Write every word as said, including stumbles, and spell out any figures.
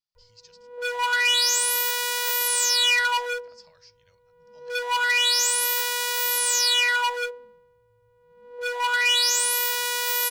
he's just... That's harsh, you know.